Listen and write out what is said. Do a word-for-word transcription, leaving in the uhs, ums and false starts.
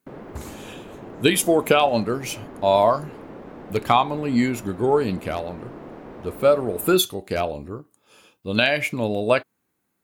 These four calendars are the commonly used Gregorian calendar, the federal fiscal calendar, the national electoral